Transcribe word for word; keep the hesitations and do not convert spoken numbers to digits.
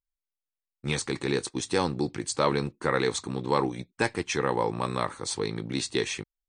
Несколько лет спустя он был представлен к королевскому двору и так очаровал монарха своими блестящими